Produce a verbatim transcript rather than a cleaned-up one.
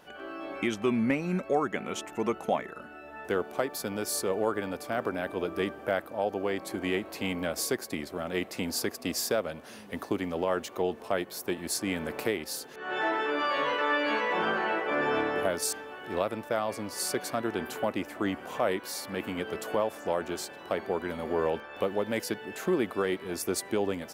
is the main organist for the choir. There are pipes in this uh, organ in the tabernacle that date back all the way to the eighteen sixties, around eighteen sixty-seven, including the large gold pipes that you see in the case. It has eleven thousand six hundred twenty-three pipes, making it the twelfth largest pipe organ in the world. But what makes it truly great is this building itself.